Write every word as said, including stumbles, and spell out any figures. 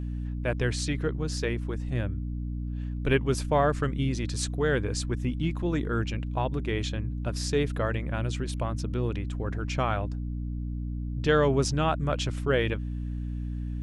that their secret was safe with him. But it was far from easy to square this with the equally urgent obligation of safeguarding Anna's responsibility toward her child. Darrow was not much afraid of